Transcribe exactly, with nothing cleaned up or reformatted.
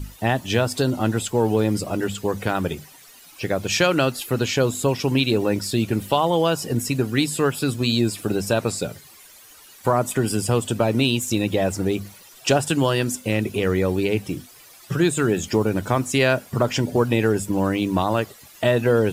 at Justin underscore Williams underscore comedy. Check out the show notes for the show's social media links so you can follow us and see the resources we used for this episode. Fraudsters is hosted by me, Sina Ghaznavi, Justin Williams, and Ariel Lieti. Producer is Jordan Aconcia. Production coordinator is Maureen Malik. Editor is